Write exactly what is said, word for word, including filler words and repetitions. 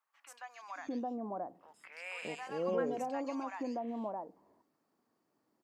que un daño moral. Un daño moral. Ok. Consideran algo más que un daño moral.